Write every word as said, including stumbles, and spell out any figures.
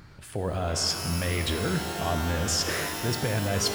For us, major on this. This band I